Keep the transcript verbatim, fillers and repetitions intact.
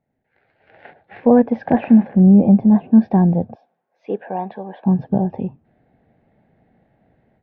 For a discussion of the new international standards, see parental responsibility.